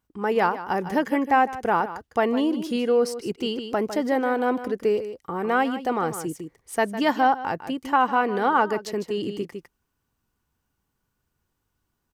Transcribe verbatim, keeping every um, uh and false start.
मया अर्धघण्टात् प्राक् पन्नीर् घीरोस्ट् इति पञ्चजनानां कृते आनायितम् आसीत्, सद्यः अतिथाः न आगच्छन्ति इति